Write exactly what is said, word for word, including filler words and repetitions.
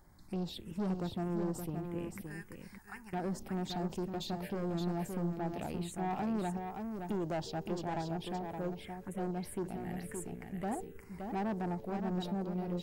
és hihetetlenül őszinték. Annyira ösztönösen képesek följönni a színpadra is, szóval annyira édesek és aranyosak, hogy az ember szívben melegszik. De már ebben a korban is nagyon erős